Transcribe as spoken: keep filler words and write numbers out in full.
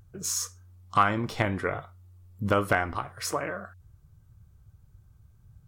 I'm Kendra, the Vampire Slayer.